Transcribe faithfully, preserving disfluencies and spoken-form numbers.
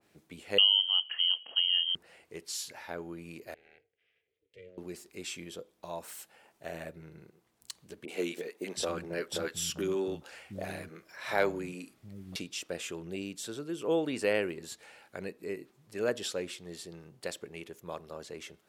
behave. It's how we uh, deal with issues of um, the behaviour inside and outside school, um, how we teach special needs. So, so there's all these areas, and it, it, the legislation is in desperate need of modernisation.